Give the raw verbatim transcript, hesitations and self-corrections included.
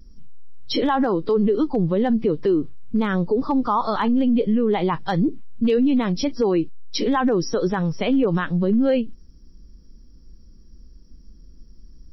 Chữ Lao Đầu tôn nữ cùng với Lâm tiểu tử, nàng cũng không có ở Anh Linh Điện lưu lại lạc ấn, nếu như nàng chết rồi, Chữ Lao Đầu sợ rằng sẽ liều mạng với ngươi.